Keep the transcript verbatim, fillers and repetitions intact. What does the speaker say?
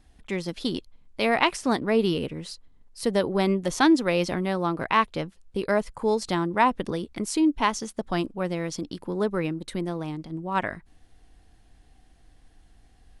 conductors of heat. They are excellent radiators, so that when the sun's rays are no longer active, the Earth cools down rapidly and soon passes the point where there is an equilibrium between the land and water.